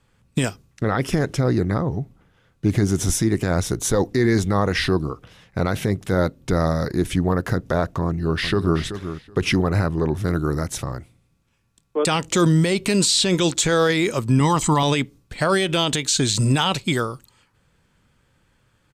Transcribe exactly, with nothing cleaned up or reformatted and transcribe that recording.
Yeah. And I can't tell you no, because it's acetic acid. So it is not a sugar. And I think that uh, if you want to cut back on your sugars, sugar, sugar. but you want to have a little vinegar, that's fine. Doctor Macon Singletary of North Raleigh Periodontics is not here.